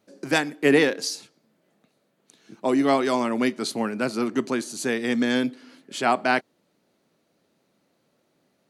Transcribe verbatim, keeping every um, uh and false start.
than it is. Oh, you all, y'all aren't awake this morning. That's a good place to say amen. Shout back.